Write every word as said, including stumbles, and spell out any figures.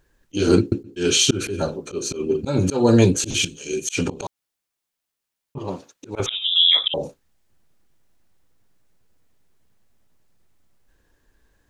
也很也是非常有特色的。那你在外面其实也吃不到啊，因为哦，